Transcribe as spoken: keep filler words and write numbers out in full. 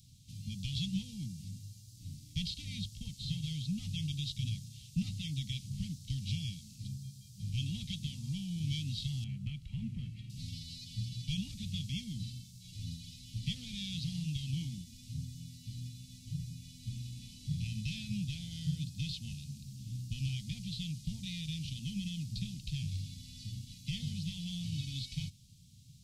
It doesn't move. It stays put so there's nothing to disconnect, nothing to get crimped or jammed. And look at the room inside, the comfort. And look at the view. Here it is on the move. And then there's this one, the magnificent forty-eight inch aluminum tilt cab. Here's the one that is captured.